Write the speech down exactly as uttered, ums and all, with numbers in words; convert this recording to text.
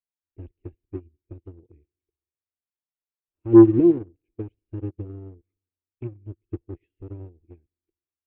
كسب الفضائل. حلاج بر سر بار این نکته خوش سراید